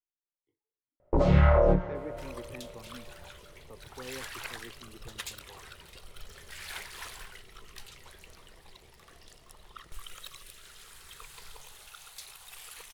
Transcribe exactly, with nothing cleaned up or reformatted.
Everything depends on me, but players, everything depends on God.